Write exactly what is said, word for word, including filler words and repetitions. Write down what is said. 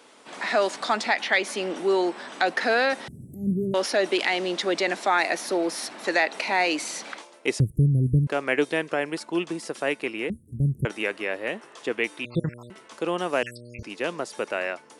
Health contact tracing will occur, and we'll also be aiming to identify a source for that case. इस हफ्ते Melbourne का मेडोग्लेन primary school भी सफाई के लिए बंद कर दिया गया है, जब एक टीचर कोरोना वायरस का नतीजा मस्बत आया।